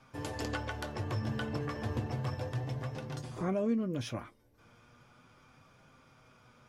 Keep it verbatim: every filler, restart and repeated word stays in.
عناوين النشرة: